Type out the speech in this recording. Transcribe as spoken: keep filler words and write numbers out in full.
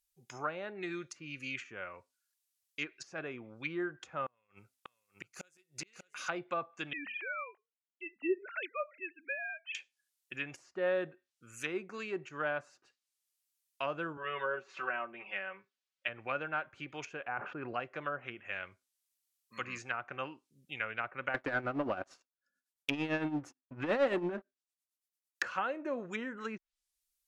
brand new T V show, it set a weird tone because it did hype up the new show. It didn't hype up his match. It instead vaguely addressed other rumors surrounding him and whether or not people should actually like him or hate him. But he's not gonna, you know, he's not gonna back down nonetheless. And then, kind of weirdly,